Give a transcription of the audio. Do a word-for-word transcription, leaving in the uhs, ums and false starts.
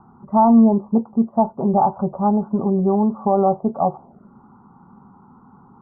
Spaniens Mitgliedschaft in der Afrikanischen Union vorläufig auf